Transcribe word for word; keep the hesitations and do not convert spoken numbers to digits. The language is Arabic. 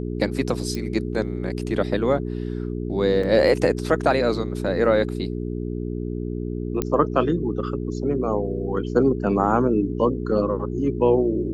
كان فيه تفاصيل جدا كتيرة حلوة، وانت اتفرجت عليه اظن، فايه رأيك فيه؟ أنا اتفرجت عليه ودخلت السينما، والفيلم كان عامل ضجة رهيبة.